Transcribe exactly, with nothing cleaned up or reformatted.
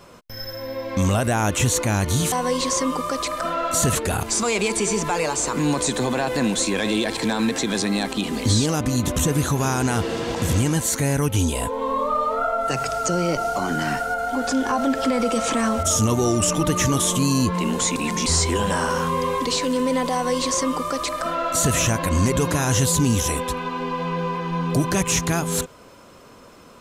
Mladá česká dívka. Dávají, že jsem kukačka. Sevka. Svoje věci si zbalila sama. Moc si toho brát nemusí, raději ať k nám nepřiveze nějaký hmyz. Měla být převychována v německé rodině. Tak to je ona. Guten Abend, gnädige Frau. S novou skutečností. Ty musíš být silná. Když oni mi nadávají, že jsem kukačka. Se však nedokáže smířit. Kukačka v